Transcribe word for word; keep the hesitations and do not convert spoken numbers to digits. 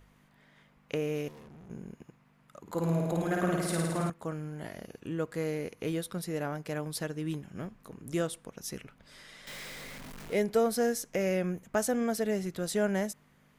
eh, como, como una conexión con, con eh, lo que ellos consideraban que era un ser divino, ¿no? Como Dios, por decirlo. Entonces, eh, pasan una serie de situaciones